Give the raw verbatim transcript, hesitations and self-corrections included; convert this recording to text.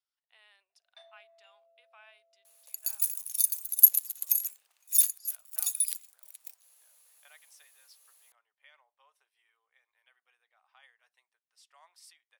And I don't, if I didn't do that, I don't think I would have done as well as I did. So that was super helpful. Yeah. And I can say this from being on your panel, both of you and, and everybody that got hired, I think that the strong suit that